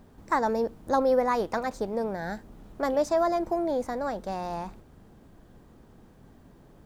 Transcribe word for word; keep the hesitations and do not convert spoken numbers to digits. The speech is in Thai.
แต่เรามีเรามีเวลาอีกตั้งอาทิตย์หนึ่งนะมันไม่ใช่ว่าเล่นพรุ่งนี้ซะหน่อยแก